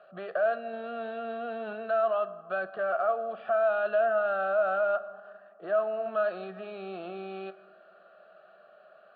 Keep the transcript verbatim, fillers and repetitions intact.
بأن ربك أوحى لها يومئذ